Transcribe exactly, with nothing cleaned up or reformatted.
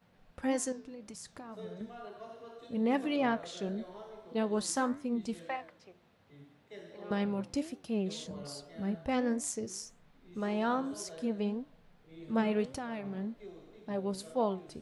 presently discovered in every action there was something defective in my mortifications, my penances, my almsgiving, my retirement. I was faulty.